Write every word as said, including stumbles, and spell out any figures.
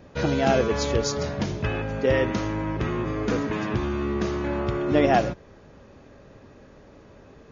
Coming out of it's just dead. Perfect. And there you have it.